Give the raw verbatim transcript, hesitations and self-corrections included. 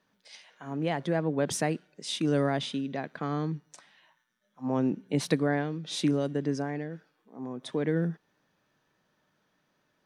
Um, yeah, I do have a website, Sheila Rashid dot com. I'm on Instagram, Sheila the Designer. I'm on Twitter.